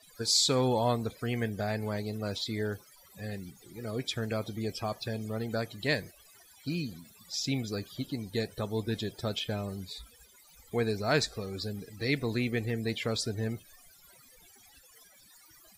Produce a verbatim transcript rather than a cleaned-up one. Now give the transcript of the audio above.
was so on the Freeman bandwagon last year, and you know, he turned out to be a top ten running back again. He seems like he can get double-digit touchdowns with his eyes closed, and they believe in him, they trust in him.